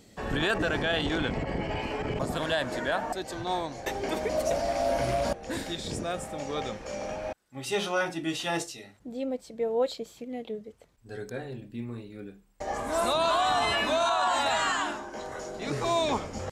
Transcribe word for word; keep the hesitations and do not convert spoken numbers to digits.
Привет, дорогая Юля. Поздравляем тебя с этим новым две тысячи шестнадцатым годом. Мы все желаем тебе счастья. Дима тебя очень сильно любит. Дорогая и любимая Юля. С Новым годом! Юху!